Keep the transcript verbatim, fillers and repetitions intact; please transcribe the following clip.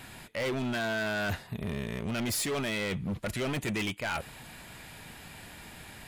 È una, eh, una missione particolarmente delicata.